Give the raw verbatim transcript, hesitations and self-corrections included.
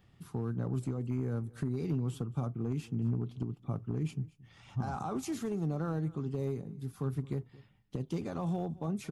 for, and that was the idea of creating was so the population didn't know what to do with the population. Huh. Uh, I was just reading another article today, before I forget, that they got a whole bunch